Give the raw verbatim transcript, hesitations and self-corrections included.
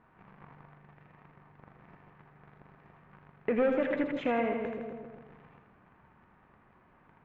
Ветер крепчает.